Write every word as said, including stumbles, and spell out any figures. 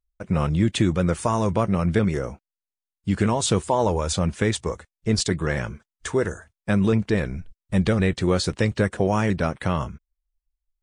button on YouTube and the follow button on Vimeo. You can also follow us on Facebook, Instagram, Twitter, and LinkedIn, and donate to us at think tech hawaii dot com.